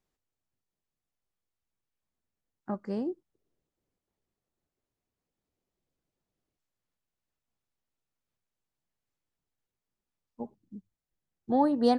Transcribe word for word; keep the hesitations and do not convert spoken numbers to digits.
Ok, muy bien.